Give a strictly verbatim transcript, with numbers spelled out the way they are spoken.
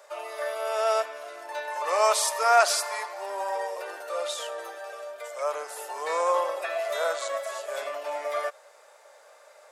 Μπροστά στην πόρτα σου θα έρθω για ζητιανία.